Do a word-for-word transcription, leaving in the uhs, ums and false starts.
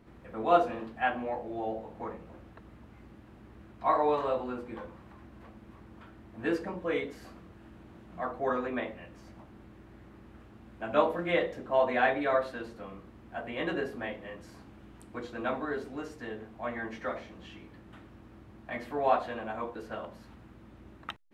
If it wasn't, add more oil accordingly. Our oil level is good. This completes our quarterly maintenance. Now don't forget to call the I V R system at the end of this maintenance, which the number is listed on your instruction sheet. Thanks for watching, and I hope this helps.